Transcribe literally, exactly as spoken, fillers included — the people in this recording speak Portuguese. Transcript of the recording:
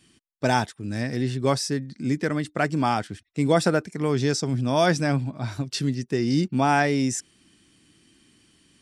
práticos, né? Eles gostam de ser literalmente pragmáticos. Quem gosta da tecnologia somos nós, né? O time de T I, mas